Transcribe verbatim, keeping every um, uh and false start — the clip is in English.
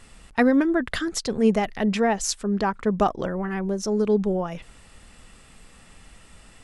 I remembered constantly that address from Doctor Butler when I was a little boy.